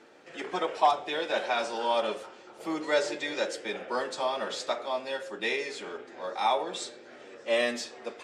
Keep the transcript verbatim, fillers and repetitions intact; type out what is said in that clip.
You put a pot there that has a lot of food residue that's been burnt on or stuck on there for days or, or hours, and the